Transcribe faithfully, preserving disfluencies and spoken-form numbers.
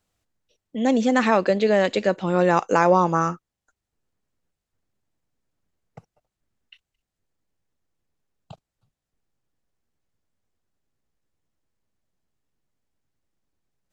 那你现在还有跟这个这个朋友聊来往吗？